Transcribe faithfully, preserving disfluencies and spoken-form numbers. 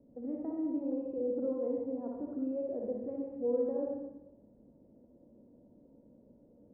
Every time we make improvements, we have to create a different folders